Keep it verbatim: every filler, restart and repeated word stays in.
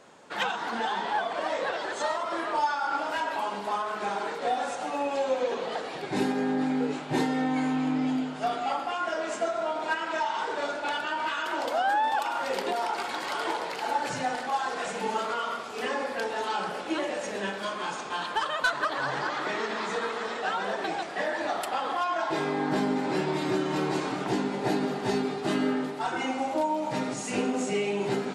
Sorry Pak, itu kan gampang, gak bebasku. Gampang dari situ gampang gak, aku udah keterangan kamu. Maaf ya, karena siapa kasih bunga, ini aku kenal, ini kasih dengan napas. Jadi bisa kita lagi. Eh, gampang gak? Adikku sing sing.